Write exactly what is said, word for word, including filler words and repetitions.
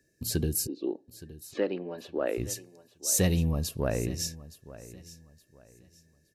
词的词组 setting one's ways setting one's ways